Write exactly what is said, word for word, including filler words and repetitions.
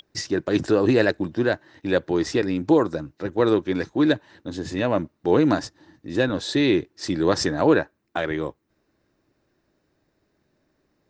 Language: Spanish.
si al país todavía la cultura y la poesía le importan. Recuerdo que en la escuela nos enseñaban poemas, ya no sé si lo hacen ahora, agregó.